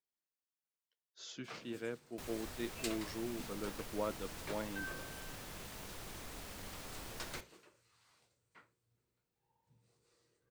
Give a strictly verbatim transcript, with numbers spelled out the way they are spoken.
Suffirait pour ôter au jour le droit de poindre.